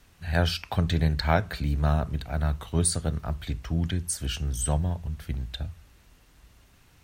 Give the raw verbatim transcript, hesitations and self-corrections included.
Herrscht Kontinentalklima mit einer größeren Amplitude zwischen Sommer und Winter.